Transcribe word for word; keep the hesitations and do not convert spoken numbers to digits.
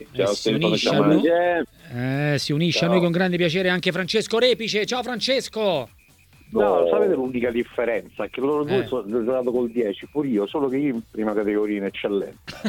Ciao, si unisce, a noi, eh, si unisce a noi con grande piacere anche Francesco Repice. Ciao Francesco. No, sapete l'unica differenza? È che loro due eh. sono giocato col dieci, pure io, solo che io in prima categoria in eccellenza.